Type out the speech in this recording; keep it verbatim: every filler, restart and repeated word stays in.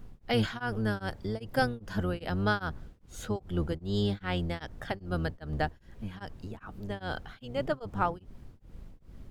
ꯑꯩꯍꯥꯛꯅ ꯂꯩꯀꯪ ꯊꯔꯣꯏ ꯑꯃ ꯁꯣꯛꯂꯨꯒꯅꯤ ꯍꯥꯏꯅ ꯈꯟꯕ ꯃꯇꯝꯗ ꯑꯩꯍꯥꯛ ꯌꯥꯝꯅ ꯍꯩꯅꯗꯕ ꯐꯥꯎꯢ ꯫